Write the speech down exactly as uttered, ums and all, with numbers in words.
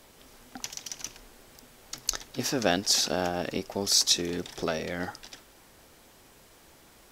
if event uh, equals to player